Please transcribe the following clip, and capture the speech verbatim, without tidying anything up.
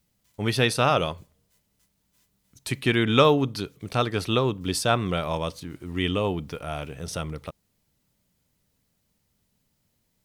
Om vi säger så här då. Tycker du load, Metallicas load blir sämre av att reload är en sämre platta?